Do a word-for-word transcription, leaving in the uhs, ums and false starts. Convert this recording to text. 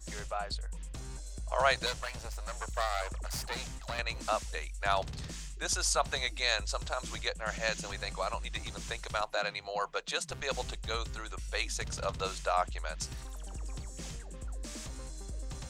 your advisor. All right, that brings us to number five, estate planning update. Now, this is something, again, sometimes we get in our heads and we think, well, I don't need to even think about that anymore, but just to be able to go through the basics of those documents.